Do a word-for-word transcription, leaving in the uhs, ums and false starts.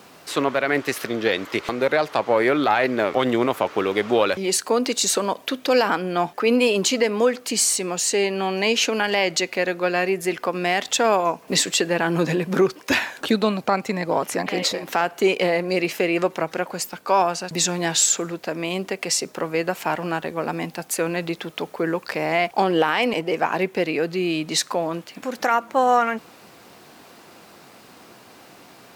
sono veramente stringenti, quando in realtà poi online ognuno fa quello che vuole. Gli sconti ci sono tutto l'anno, quindi incide moltissimo. Se non esce una legge che regolarizzi il commercio ne succederanno delle brutte. Chiudono tanti negozi anche eh, in centro. Infatti eh, mi riferivo proprio a questa cosa, bisogna assolutamente che si provveda a fare una regolamentazione di tutto quello che è online e dei vari periodi di sconti. Purtroppo non